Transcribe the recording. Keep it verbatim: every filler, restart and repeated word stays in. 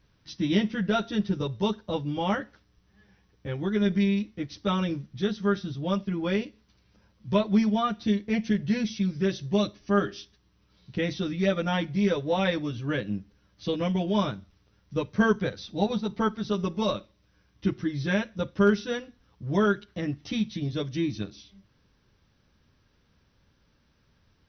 It's the introduction to the book of Mark, and we're going to be expounding just verses one through eight. But we want to introduce you this book first, okay, so that you have an idea why it was written. So number one, the purpose. What was the purpose of the book? To present the person, work, and teachings of Jesus.